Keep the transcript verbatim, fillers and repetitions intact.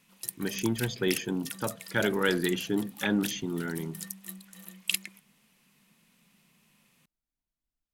machine translation, topic categorization, and machine learning.